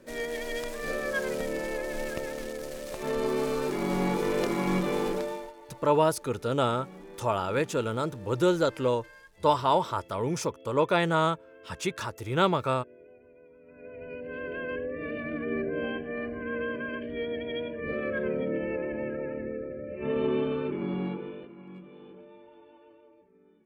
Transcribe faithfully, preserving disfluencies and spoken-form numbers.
प्रवास करतना थळाव्या चलनांत बदल जातलो तो हांव हाताळूंक शकतलों काय ना हाची खात्री ना म्हाका.